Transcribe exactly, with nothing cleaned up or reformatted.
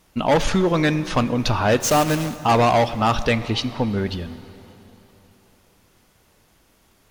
Aufführungen von unterhaltsamen, aber auch nachdenklichen Komödien.